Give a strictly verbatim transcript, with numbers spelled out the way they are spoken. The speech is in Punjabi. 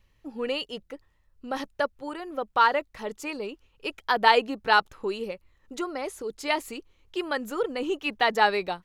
ਹੁਣੇ ਇੱਕ ਮਹੱਤਵਪੂਰਨ ਵਪਾਰਕ ਖ਼ਰਚੇ ਲਈ ਇੱਕ ਅਦਾਇਗੀ ਪ੍ਰਾਪਤ ਹੋਈ ਹੈ ਜੋ ਮੈਂ ਸੋਚਿਆ ਸੀ ਕੀ ਮਨਜ਼ੂਰ ਨਹੀਂ ਕੀਤਾ ਜਾਵੇਗਾ।